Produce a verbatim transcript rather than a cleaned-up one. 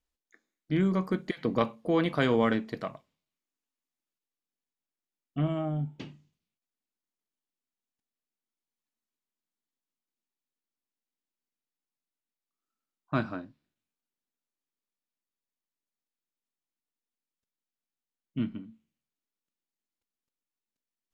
留学っていうと学校に通われてた？うーん。はいはい。うんうん。